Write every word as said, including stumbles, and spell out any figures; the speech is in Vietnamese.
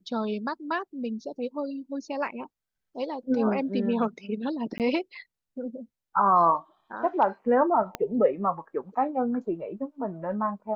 trời mát mát mình sẽ thấy hơi hơi se lạnh ạ. Đấy là theo Ừm, em tìm hiểu ừm. thì nó là thế. Ờ, Đó. chắc là nếu mà chuẩn bị mà vật dụng cá nhân á, chị nghĩ chúng mình nên mang theo